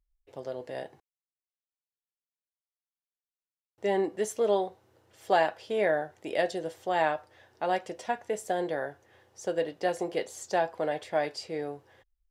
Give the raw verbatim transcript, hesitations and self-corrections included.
a little bit. Then this little flap here, the edge of the flap, I like to tuck this under so that it doesn't get stuck when I try to